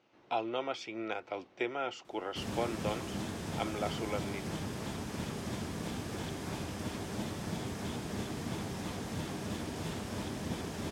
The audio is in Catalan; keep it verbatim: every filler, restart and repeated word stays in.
El nom assignat al tema es correspon, doncs, amb la solemnitat.